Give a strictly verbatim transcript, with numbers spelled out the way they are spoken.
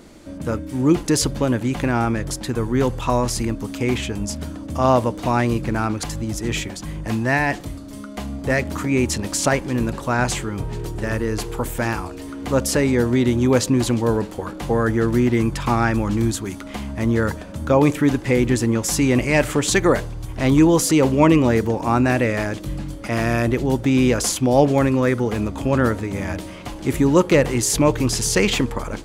the root discipline of economics to the real policy implications of applying economics to these issues. And that, that creates an excitement in the classroom that is profound. Let's say you're reading U S News and World Report, or you're reading Time or Newsweek, and you're going through the pages and you'll see an ad for a cigarette. And you will see a warning label on that ad, and it will be a small warning label in the corner of the ad. If you look at a smoking cessation product,